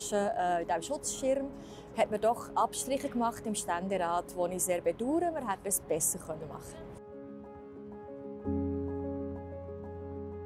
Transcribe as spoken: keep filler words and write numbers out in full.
Äh, in diesem Schutzschirm hat man doch Abstriche gemacht im Ständerat, die ich sehr bedauere. Man hätte es besser machen können.